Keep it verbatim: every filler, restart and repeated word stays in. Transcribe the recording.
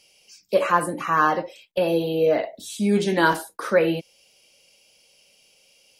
It hasn't had a huge enough craze